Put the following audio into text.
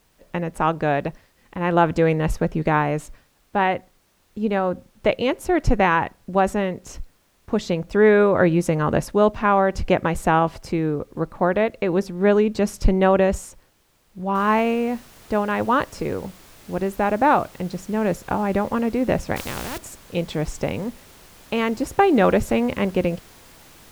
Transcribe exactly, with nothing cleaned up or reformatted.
and it's all good. And I love doing this with you guys. But, you know, the answer to that wasn't pushing through or using all this willpower to get myself to record it. It was really just to notice, why don't I want to? What is that about? And just notice, oh, I don't want to do this right now. That's interesting. And just by noticing and getting